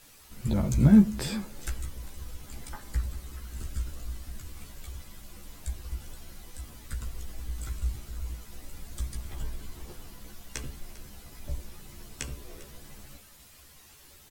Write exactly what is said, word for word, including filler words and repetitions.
.net.